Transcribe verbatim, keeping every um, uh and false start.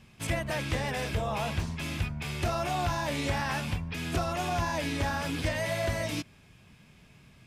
つけたけれどこのアイアンこのアイアン